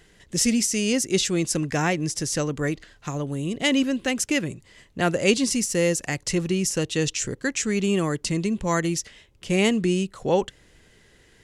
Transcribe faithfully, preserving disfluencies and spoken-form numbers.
The C D C is issuing some guidance to celebrate Halloween and even Thanksgiving. Now, the agency says activities such as trick-or-treating or attending parties can be, quote,